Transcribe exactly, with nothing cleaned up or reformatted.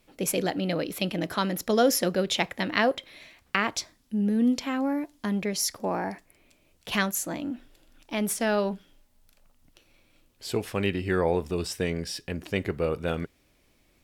They say, let me know what you think in the comments below, so go check them out at moontower underscore counseling. And so... So funny to hear all of those things and think about them.